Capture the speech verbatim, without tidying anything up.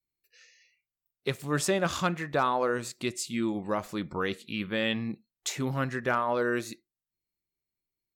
if we're saying one hundred dollars gets you roughly break even, two hundred dollars